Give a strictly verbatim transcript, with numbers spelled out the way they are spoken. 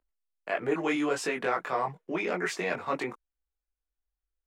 At Midway U S A dot com, we understand hunting